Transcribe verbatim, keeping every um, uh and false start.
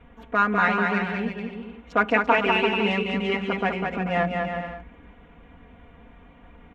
mais ali. Só que a parede, né? Eu queria essa paredinha